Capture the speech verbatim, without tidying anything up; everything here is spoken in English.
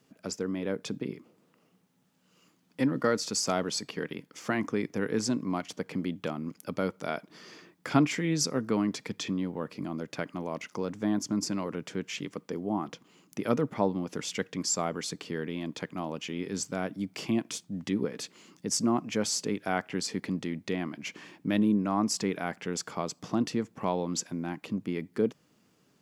as they're made out to be. In regards to cybersecurity, frankly, there isn't much that can be done about that. Countries are going to continue working on their technological advancements in order to achieve what they want. The other problem with restricting cybersecurity and technology is that you can't do it. It's not just state actors who can do damage. Many non-state actors cause plenty of problems, and that can be a good thing.